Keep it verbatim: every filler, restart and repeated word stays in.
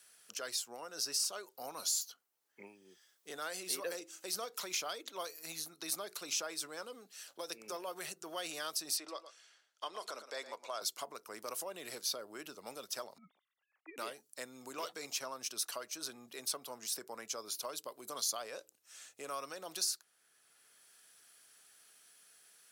Jace Reiners, they're so honest. Mm. You know, he's he he, he's not cliched. Like he's there's no cliches around him. Like the, mm. the, like the way he answered, he said, "Look, I'm not going to bag my players publicly, but if I need to have to say a word to them, I'm going to tell them." You know, yeah. and we like yeah. being challenged as coaches, and, and sometimes you step on each other's toes, but we're going to say it. You know what I mean? I'm just